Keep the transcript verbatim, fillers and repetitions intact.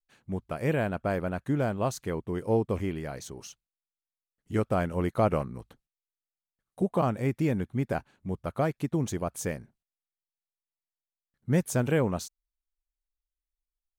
Mutta eräänä päivänä kylään laskeutui outo hiljaisuus. Jotain oli kadonnut. Kukaan ei tiennyt mitä, mutta kaikki tunsivat sen. Metsän reunassa